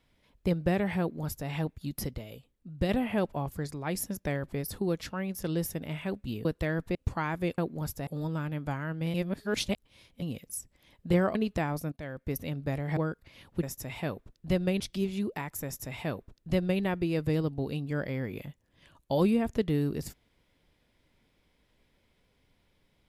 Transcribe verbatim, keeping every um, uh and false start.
then BetterHelp wants to help you today. BetterHelp offers licensed therapists who are trained to listen and help you. A therapist private wants to online environment give her yes. There are only thousand therapists in BetterHelp work with us to help. That may give you access to help that may not be available in your area. All you have to do is